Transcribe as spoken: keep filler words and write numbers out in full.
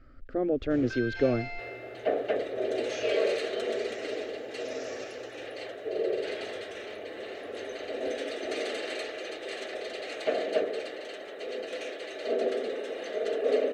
Cromwell turned as he was going.